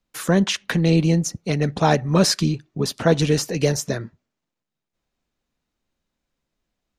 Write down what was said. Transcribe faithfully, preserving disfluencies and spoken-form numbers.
French Canadians and implied Muskie was prejudiced against them.